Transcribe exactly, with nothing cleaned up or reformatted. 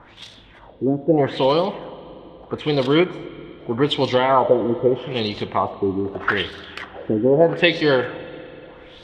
left in your soil, between the roots, the roots will dry out that mutation and you could possibly lose the tree. So go ahead and take your